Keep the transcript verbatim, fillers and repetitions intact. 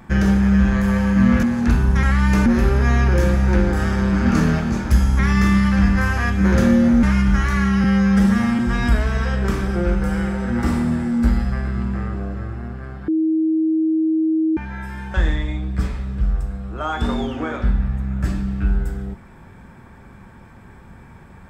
Like a whip,